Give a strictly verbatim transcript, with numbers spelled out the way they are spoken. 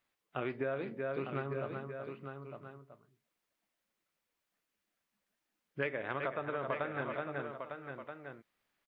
අවිද්‍යාවේ තෘෂ්ණාවම තමයි තෘෂ්ණාවම තමයි. දෙකයි හැම කතන්දරම පටන් ගන්න පටන් ගන්න පටන් ගන්න පටන් ගන්න